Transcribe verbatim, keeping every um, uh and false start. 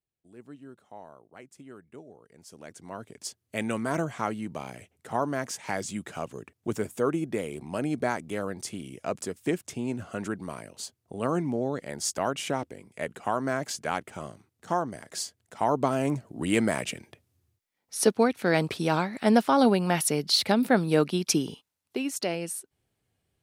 Deliver your car right to your door in select markets. And no matter how you buy, CarMax has you covered with a thirty-day money-back guarantee up to fifteen hundred miles. Learn more and start shopping at CarMax dot com. CarMax, car buying reimagined. Support for N P R and the following message come from Yogi Tea. These days,